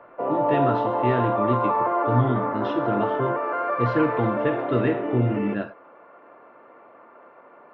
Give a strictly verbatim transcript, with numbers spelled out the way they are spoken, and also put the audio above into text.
Un tema social y político común en su trabajo es el concepto de comunidad.